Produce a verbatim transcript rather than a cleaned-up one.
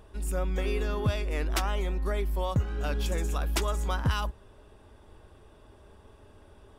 I made a way and I am grateful. A Changed Life was my out.